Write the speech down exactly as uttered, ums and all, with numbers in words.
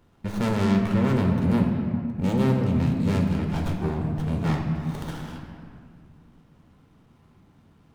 선생님 배우님한테는 미니언님의 이야기를 가지고 저희가